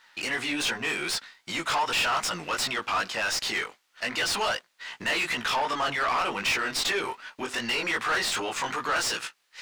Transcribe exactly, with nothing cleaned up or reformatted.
interviews, or news, you call the shots on what's in your podcast queue. And guess what? Now you can call them on your auto insurance too with the Name Your Price tool from Progressive.